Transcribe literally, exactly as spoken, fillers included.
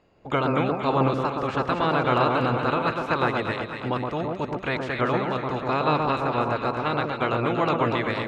ಗಳನ್ನು ಅವನು ಸತ್ತು ಶತಮಾನಗಳಾದ ನಂತರ ರಚಿಸಲಾಗಿದೆ ಮತ್ತು ಉತ್ಪ್ರೇಕ್ಷೆಗಳು ಮತ್ತು ಕಾಲಾಭಾಸವಾದ ಕಥಾನಕಗಳನ್ನು ಒಳಗೊಂಡಿವೆ.